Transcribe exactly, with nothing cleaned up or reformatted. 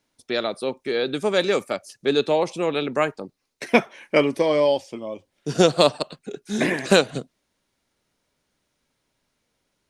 spelats. Och eh, du får välja, Uffe. Vill du ta Arsenal eller Brighton? Ja, då tar jag Arsenal.